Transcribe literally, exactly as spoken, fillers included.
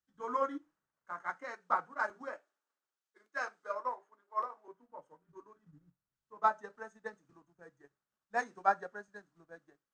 dolórí kàkà kẹ́ ẹ gbàdúrà irú ẹ̀ tẹ́ ń bẹ ọlọ́run fún ni ọlọ́run ó túbọ̀ sọ mí dolórí mi tó bá jẹ president kí ló tún fẹ́ jẹ lẹ́yìn tó bá jẹ president kí ló fẹ́ jẹ